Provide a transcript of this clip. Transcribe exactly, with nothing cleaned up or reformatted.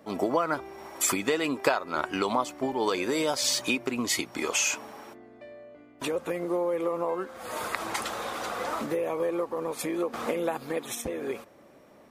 En Cubana, Fidel encarna lo más puro de ideas y principios. Yo tengo el honor de haberlo conocido en Las Mercedes.